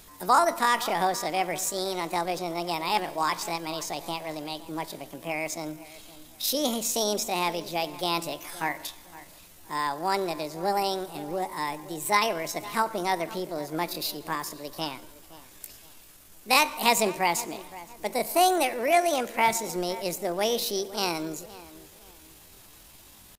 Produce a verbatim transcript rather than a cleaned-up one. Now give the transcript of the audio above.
Of all the talk show hosts I've ever seen on television, and again, I haven't watched that many, so I can't really make much of a comparison, she seems to have a gigantic heart. Uh, one that is willing and uh, desirous of helping other people as much as she possibly can. That has impressed me. But the thing that really impresses me is the way she ends.